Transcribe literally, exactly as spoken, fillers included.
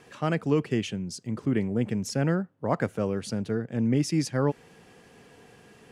iconic locations including Lincoln Center, Rockefeller Center, and Macy's Herald.